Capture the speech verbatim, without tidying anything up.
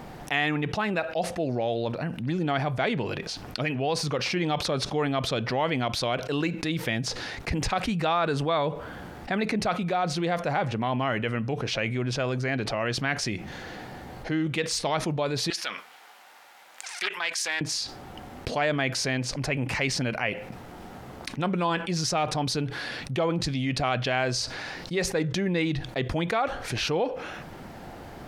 And when you're playing that off-ball role, I don't really know how valuable it is. I think Wallace has got shooting upside, scoring upside, driving upside, elite defense, Kentucky guard as well. How many Kentucky guards do we have to have? Jamal Murray, Devin Booker, Shai Gilgeous-Alexander, Tyrese Maxey. Who gets stifled by the system? Fit makes sense. Player makes sense. I'm taking Kaysen at eight. Number nine is Ausar Thompson going to the Utah Jazz. Yes, they do need a point guard for sure.